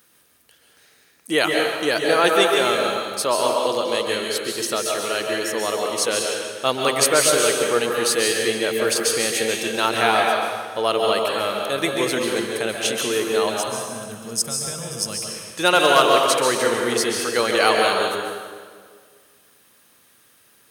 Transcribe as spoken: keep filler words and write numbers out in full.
Yeah, yeah. yeah. No, I think, um, so I'll, I'll let Mango speak his thoughts here, but I agree with a lot of what you said. Um, like, especially, like, the Burning Crusade being that first expansion that did not have a lot of, like, um, and I think Blizzard even kind of cheekily acknowledged their BlizzCon panels is, like, did not have a lot of, like, a story-driven reason for going to Outlander.